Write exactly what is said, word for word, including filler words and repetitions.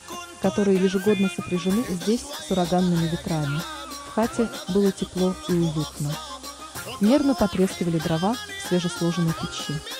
которые ежегодно сопряжены здесь с ураганными ветрами. В хате было тепло и уютно. Мерно потрескивали дрова в свежесложенной печи.